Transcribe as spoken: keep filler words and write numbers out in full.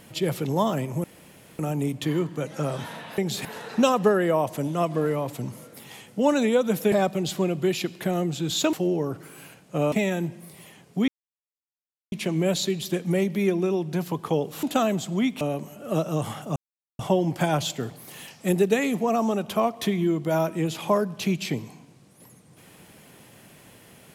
Jeff in line when I need to, but uh, things not very often, not very often. One of the other things that happens when a bishop comes is some for uh, can we teach a message that may be a little difficult. Sometimes we uh, a, a home pastor, and today what I'm going to talk to you about is hard teaching.